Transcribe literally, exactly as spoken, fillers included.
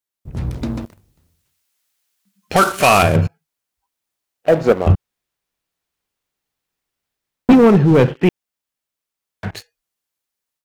Part five. Eczema. Anyone who has seen